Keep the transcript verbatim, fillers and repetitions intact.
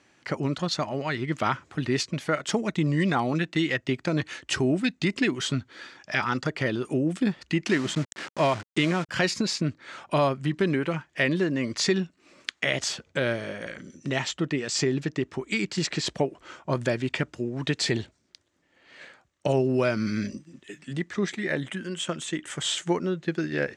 kan undre sig over ikke var på listen før. To af de nye navne, det er digterne Tove Ditlevsen, af andre kaldet Ove Ditlevsen, og Inger Christensen, og vi benytter anledningen til at øh, nærstudere selve det poetiske sprog, og hvad vi kan bruge det til. Og øhm, lige pludselig er lyden sådan set forsvundet, det ved jeg